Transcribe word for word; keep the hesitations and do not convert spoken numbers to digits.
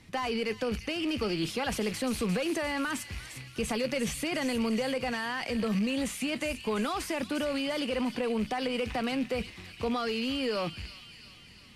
y director técnico, dirigió a la selección sub veinte además, que salió tercera en el Mundial de Canadá en dos mil siete. Conoce a Arturo Vidal y queremos preguntarle directamente cómo ha vivido